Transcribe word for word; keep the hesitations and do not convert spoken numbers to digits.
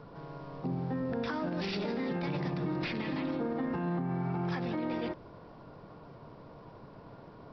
顔も知らない誰かとつながり